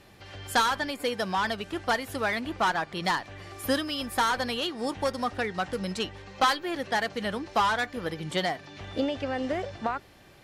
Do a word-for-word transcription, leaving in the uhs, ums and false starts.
சாதனை செய்த மாணவிக்கு பரிசு வழங்கி பாராட்டினார். சிறுமியின் சாதனையை ஊர் பொதுமக்கள் மட்டுமின்றி பல்வேறு தரப்பினரும் பாராட்டி வருகின்றனர். இன்னைக்கு வந்து